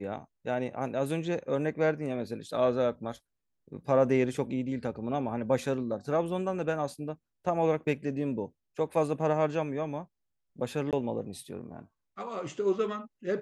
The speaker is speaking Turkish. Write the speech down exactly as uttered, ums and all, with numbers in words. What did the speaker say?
ya. Yani hani az önce örnek verdin ya, mesela işte Azer Alkmaar, para değeri çok iyi değil takımın ama hani başarılılar. Trabzon'dan da ben aslında tam olarak beklediğim bu. Çok fazla para harcanmıyor ama başarılı olmalarını istiyorum yani. Ama işte o zaman hep